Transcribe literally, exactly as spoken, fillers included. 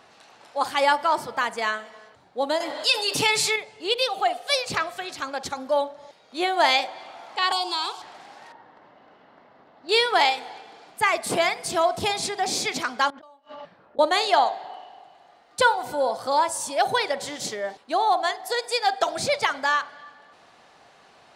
我还要告诉大家，我们印尼天狮一定会非常非常的成功，因为 karena 因为在全球天狮的市场当中，我们有政府和协会的支持，有我们尊敬的董事长的